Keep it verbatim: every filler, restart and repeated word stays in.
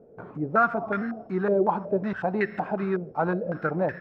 إضافة إلى واحد وثلاثين خلية تحرير على الإنترنت.